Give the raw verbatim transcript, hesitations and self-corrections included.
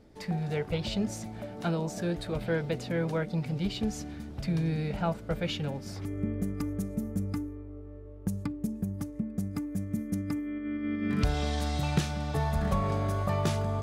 to their patients and also to offer better working conditions to health professionals.